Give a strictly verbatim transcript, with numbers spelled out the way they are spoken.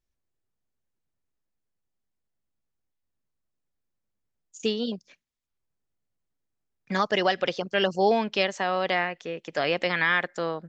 Sí, no, pero igual, por ejemplo, los bunkers ahora, que, que todavía pegan harto.